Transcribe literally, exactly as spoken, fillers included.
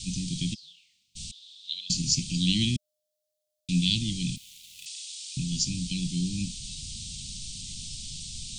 Si, si estás libre, andar y bueno, nos hacemos un par de preguntas.